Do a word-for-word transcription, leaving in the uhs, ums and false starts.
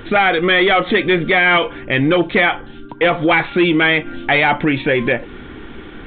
Excited, man. Y'all check this guy out and No Cap F Y C, man. Hey, I appreciate that.